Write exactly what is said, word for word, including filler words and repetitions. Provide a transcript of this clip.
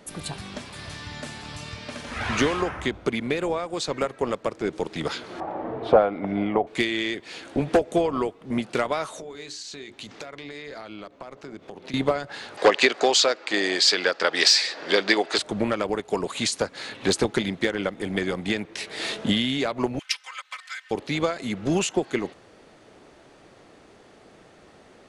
Escucha. Yo lo que primero hago es hablar con la parte deportiva. O sea, lo que un poco lo, mi trabajo es eh, quitarle a la parte deportiva cualquier cosa que se le atraviese. Ya digo que es como una labor ecologista, les tengo que limpiar el, el medio ambiente y hablo mucho con la parte deportiva y busco que lo